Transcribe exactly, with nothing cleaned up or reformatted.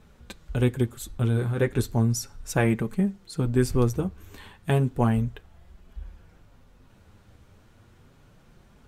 rec, rec response site. Okay, so this was the endpoint.